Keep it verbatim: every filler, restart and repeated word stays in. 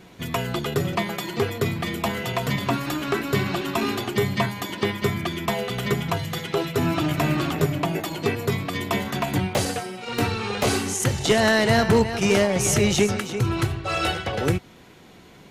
سجان ابوك يا سجن